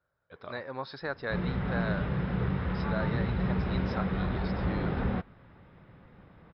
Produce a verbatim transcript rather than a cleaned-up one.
Nej, jag måste säga att jag är lite sådär, jag är inte hemskt insatt i just hur